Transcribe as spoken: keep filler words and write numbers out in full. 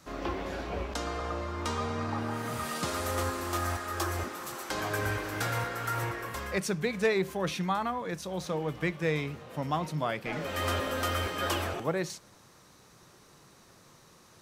It's a big day for Shimano. It's also a big day for mountain biking. What is